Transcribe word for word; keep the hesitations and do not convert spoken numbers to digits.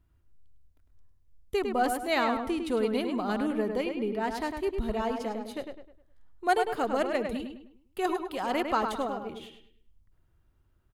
તે બસને આવતી જોઈને મારું હૃદય નિરાશાથી ભરાઈ જાય છે. મને ખબર નથી કે હું ક્યારે પાછો આવીશ.